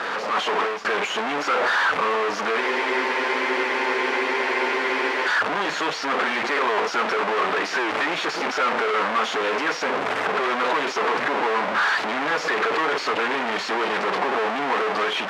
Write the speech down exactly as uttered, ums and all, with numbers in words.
Наша украинская пшеница э, сгорела. Ну и, собственно, прилетела в центр города. Исторический центр нашей Одессы, который находится под куполом ЮНЕСКО, и который, к сожалению, сегодня этот купол не может защитить.